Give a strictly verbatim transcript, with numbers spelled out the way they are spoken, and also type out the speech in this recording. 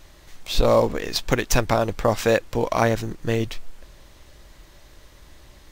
so it's put it ten pound a profit, but I haven't made